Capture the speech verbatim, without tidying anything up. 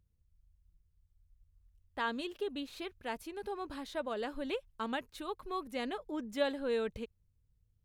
তামিলকে বিশ্বের প্রাচীনতম ভাষা বলা হলে আমার চোখ মুখ যেন উজ্জ্বল হয়ে ওঠে।